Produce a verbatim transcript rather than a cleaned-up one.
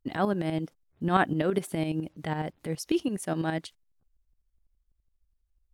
element, not noticing that they're speaking so much,